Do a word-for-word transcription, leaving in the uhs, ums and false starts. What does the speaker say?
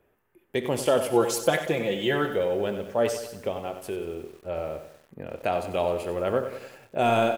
Bitcoin stars were expecting a year ago when the price had gone up to uh, you know a thousand dollars or whatever. Uh,